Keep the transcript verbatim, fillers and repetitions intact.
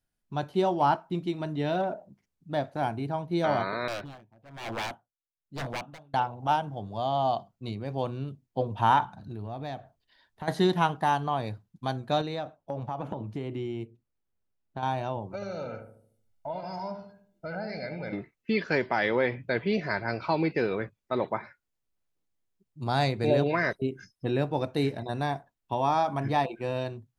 มาเที่ยววัดจริง ๆ มันเยอะ แบบสถานที่ท่องเที่ย อว อะ ส่วนใหญ่ เขาจะมาวัด อย่างวัดดัง ๆ บ้านผมก็หนีไม่พ้นองค์พระ หรือว่าแบบถ้าชื่อทางการหน่อย มันก็เรียกองค์พระปฐมเจดีย์ ใช่ครับผม เออ อ๋อ ๆ ๆ เออ ถ้าอย่างงั้นเหมือนพี่เคยไปเว้ย แต่พี่หาทางเข้าไม่เจอเว้ย ตลกเปล่า? ไม่ เป็นเรื่อง งง ปมาก กติ เป็นเรื่องปกติอันนั้นน่ะ เพราะว่ามันใหญ่เกิน